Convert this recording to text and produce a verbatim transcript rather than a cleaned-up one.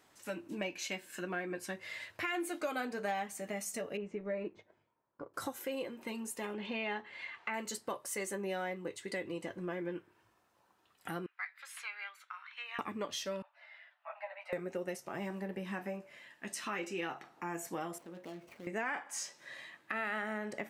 for makeshift for the moment. So pans have gone under there, so they're still easy reach. Got coffee and things down here, and just boxes and the iron, which we don't need at the moment. Um, breakfast cereals are here. I'm not sure what I'm going to be doing with all this, but I am going to be having a tidy up as well, so we'll go through that. And everything